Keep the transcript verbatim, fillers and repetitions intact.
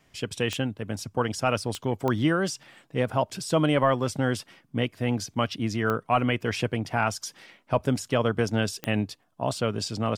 ShipStation. They've been supporting Side Hustle School for years. They have helped so many of our listeners make things much easier, automate their shipping tasks, help them scale their business. And also, this is not a